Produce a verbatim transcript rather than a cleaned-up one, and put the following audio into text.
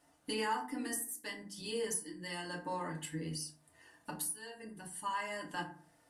The alchemists spent years in their laboratories, observing the fire that